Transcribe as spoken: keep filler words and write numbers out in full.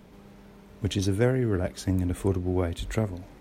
which is a very relaxing and affordable way to travel.